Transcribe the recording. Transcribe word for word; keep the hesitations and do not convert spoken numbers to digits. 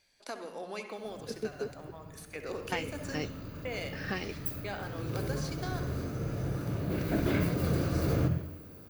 多分思い込もうとしてたんだと思うんですけど、警察って、はい、いやあの私が